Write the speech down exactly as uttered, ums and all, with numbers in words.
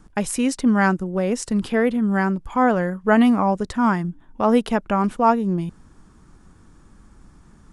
I seized him round the waist and carried him round the parlour, running all the time, while he kept on flogging me.